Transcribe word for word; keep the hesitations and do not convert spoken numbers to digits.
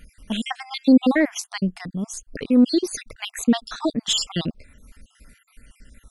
I haven't any nerves, thank goodness, but your music makes my punch shrink.